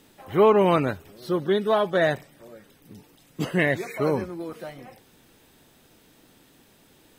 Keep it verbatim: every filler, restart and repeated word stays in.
Jorona, sobrinho do Alberto. Foi. É show.